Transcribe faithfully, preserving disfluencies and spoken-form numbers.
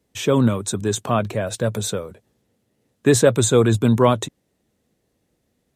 Show notes of this podcast episode. This episode has been brought to